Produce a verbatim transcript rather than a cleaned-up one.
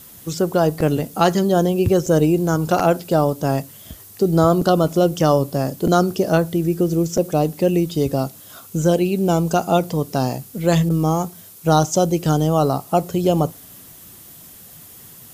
तो सब्सक्राइब कर लें। आज हम जानेंगे कि ज़रीर नाम का अर्थ क्या होता है, तो नाम का मतलब क्या होता है। तो नाम के अर्थ टीवी को ज़रूर सब्सक्राइब कर लीजिएगा। ज़रीर नाम का अर्थ होता है रहनुमा, रास्ता दिखाने वाला। अर्थ या मत